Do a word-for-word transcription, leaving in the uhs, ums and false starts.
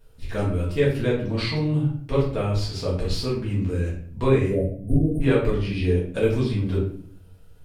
kanë atje flet më shumë për ta se sa për Serbinë dhe B E ja përgjigje refuzimit.